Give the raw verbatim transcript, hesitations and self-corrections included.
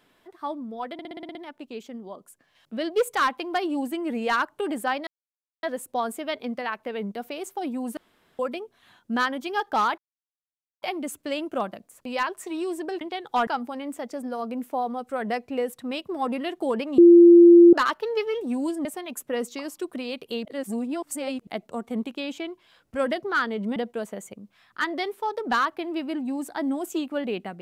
how modern application works. We'll be starting by using React to design a responsive and interactive interface for user coding, managing a cart, and displaying products. React's reusable and auto components such as login form or product list make modular coding. Backend, we will use this and Express.js to create A P I authentication, product management, processing. And then for the backend, we will use a NoSQL database.